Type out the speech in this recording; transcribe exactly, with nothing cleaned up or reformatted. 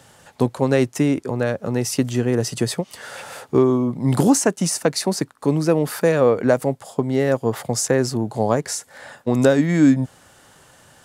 Donc on a, été, on a, on a essayé de gérer la situation. Euh, une grosse satisfaction, c'est que quand nous avons fait euh, l'avant-première française au Grand Rex, on a eu une